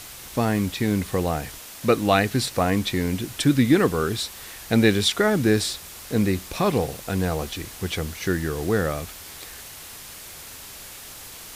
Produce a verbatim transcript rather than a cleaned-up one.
fine-tuned for life. But life is fine-tuned to the universe, and they describe this in the puddle analogy, which I'm sure you're aware of.